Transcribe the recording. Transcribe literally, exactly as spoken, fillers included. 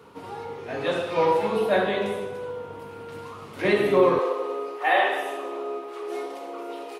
And just for a few seconds, raise your hands